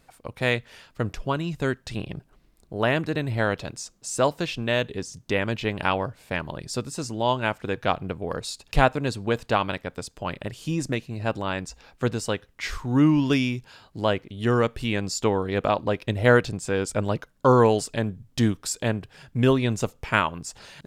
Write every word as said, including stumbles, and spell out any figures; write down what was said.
okay? From twenty thirteen. Lambda inheritance. Selfish Ned is damaging our family. So this is long after they've gotten divorced. Catherine is with Dominic at this point, and he's making headlines for this like truly like European story about like inheritances and like earls and dukes and millions of pounds.